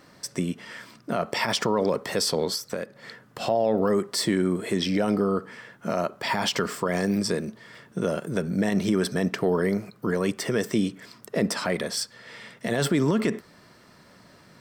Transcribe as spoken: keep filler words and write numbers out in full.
the uh, pastoral epistles that Paul wrote to his younger uh, pastor friends and the, the men he was mentoring, really, Timothy and Titus. And as we look at